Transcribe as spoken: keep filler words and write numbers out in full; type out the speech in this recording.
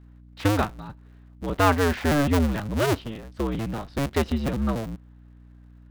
听感吧。我大致是用两个问题作为引导，所以这期节目呢，我们